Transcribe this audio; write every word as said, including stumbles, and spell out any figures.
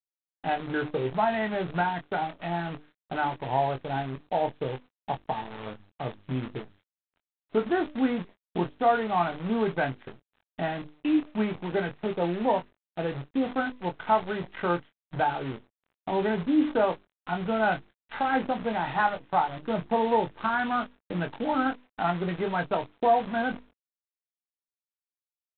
and your faith. My name is Max. I am an alcoholic, and I'm also a follower of Jesus. So this week, we're starting on a new adventure, and each week we're going to take a look at a different Recovery Church value. And we're going to do so, I'm going to try something I haven't tried. I'm going to put a little timer in the corner, and I'm going to give myself twelve minutes